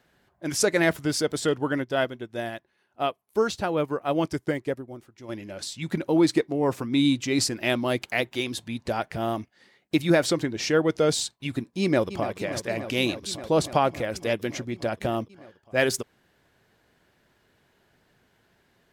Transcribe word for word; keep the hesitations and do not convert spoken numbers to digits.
In the second half of this episode, we're going to dive into that. Uh, first, however, I want to thank everyone for joining us. You can always get more from me, Jason, and Mike at gamesbeat dot com. If you have something to share with us, you can email the email, podcast email, at email, games email, plus email, podcast email, at venture beat dot com. That is the